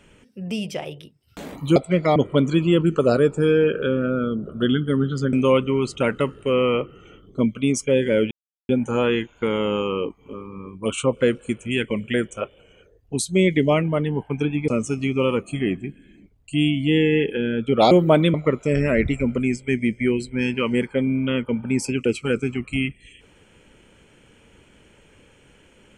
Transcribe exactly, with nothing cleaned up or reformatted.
दी जाएगी। जो अपने काम मुख्यमंत्री जी अभी पधारे थे ब्रिलियंट कन्वेंशन सेंटर, जो स्टार्टअप कंपनीज का एक आयोजन था, एक वर्कशॉप टाइप की थी या कॉन्क्लेव था, उसमें ये डिमांड माननीय मुख्यमंत्री जी के सांसद जी द्वारा रखी गई थी कि ये जो राज माननीय काम करते हैं आईटी कंपनीज में, बीपीओज में, जो अमेरिकन कंपनीज से जो टच में रहते हैं, जो कि